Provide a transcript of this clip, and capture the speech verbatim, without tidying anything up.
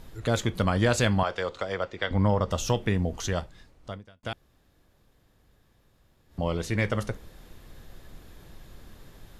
käskyttämään jäsenmaita, jotka eivät ikään kuin noudata sopimuksia tai mitään tämmöille. Siinä ei tämmöistä